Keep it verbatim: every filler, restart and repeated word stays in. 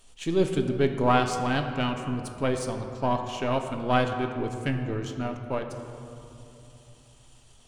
She lifted the big glass lamp down from its place on the clock shelf and lighted it with fingers not quite